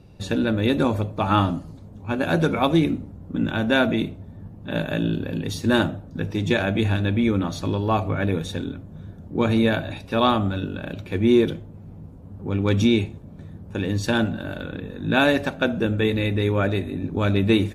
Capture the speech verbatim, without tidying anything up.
سلم يده في الطعام، وهذا أدب عظيم من آداب الإسلام التي جاء بها نبينا صلى الله عليه وسلم، وهي احترام الكبير والوجيه، فالإنسان لا يتقدم بين يدي والديه